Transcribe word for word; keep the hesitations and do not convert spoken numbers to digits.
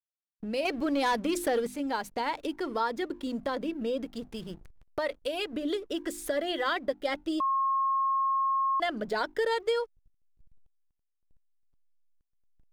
में बुनयादी सर्विसिंग आस्तै इक वाजब कीमता दी मेद कीती ही, पर एह् बिल इक सरेराह् डकैती ऐ! कन्नै मजाक करा 'रदे ओ?